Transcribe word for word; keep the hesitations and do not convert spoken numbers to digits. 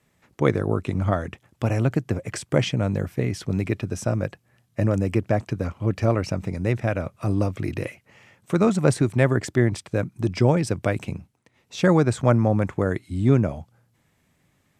Boy, they're working hard. But I look at the expression on their face when they get to the summit and when they get back to the hotel or something, and they've had a, a lovely day. For those of us who've never experienced the, the joys of biking, share with us one moment where you know